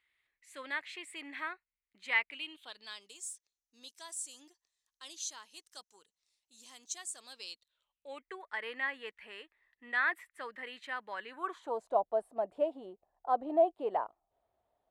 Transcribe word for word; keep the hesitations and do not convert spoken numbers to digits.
Sonakshi Sinha, Jacqueline Fernandes, Mika Singh आणि शाहिद कपूर ह्यांच्या समवेत ओ टू अरेना येथे नाझ चौधरीच्या बॉलिवूड शोस्टॉपर्समध्येही अभिनय केला.